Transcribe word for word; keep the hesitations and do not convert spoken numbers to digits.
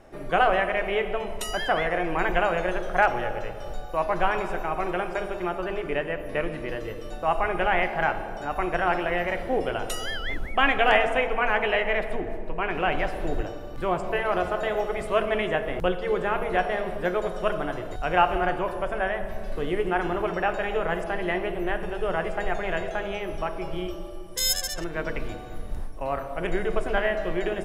गला होया करे भी एकदम अच्छा होया करे, माना गला होया करे जब खराब होया करे तो अपन गा नहीं सका। अपन गला में सरस्वती माता नहीं बिराजे, भैरव जी बिराजे, तो अपन गला है खराब, अपन गला आगे लगाया करे कू गला। बाने गला है सही तो बाने आगे लगाया करे सू, तो बाने गला यस तू गला। जो हंसते हैं और हंसाते हैं वो कभी स्वर्ग में नहीं जाते हैं, बल्कि वो जहाँ भी जाते हैं उस जगह को स्वर्ग बना देते हैं। अगर आपने हमारा जोक्स पसंद आ रहे हैं तो ये भी हमारा मनोबल बढ़ाते रहे। जो राजस्थानी लैंग्वेज मैं तो जो राजस्थानी अपनी राजस्थानी है, बाकी की समझ गया कटेगी। और अगर वीडियो पसंद आ रहा है तो वीडियो ने